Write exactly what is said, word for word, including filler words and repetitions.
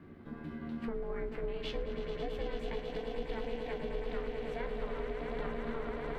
For more information, visit us at w w w dot zephyr dot com.